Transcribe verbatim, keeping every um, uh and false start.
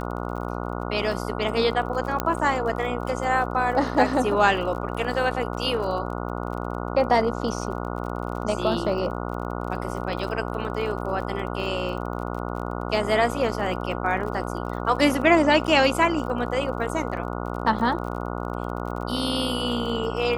Pero si supieras que yo tampoco tengo pasaje, voy a tener que ser a pagar un taxi o algo, porque no tengo efectivo. Que está difícil de sí, conseguir. Para que sepa, yo creo que, como te digo, que voy a tener que, que hacer así, o sea, de que pagar un taxi. Aunque si supieras que sabes que hoy salí, como te digo, para el centro. Ajá. Y el